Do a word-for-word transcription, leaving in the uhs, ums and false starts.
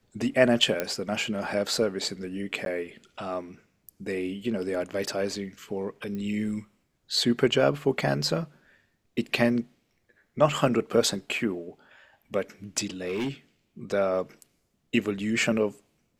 the N H S, the National Health Service in the U K, um, they, you know, they're advertising for a new super jab for cancer. It can not one hundred percent cure, but delay the evolution of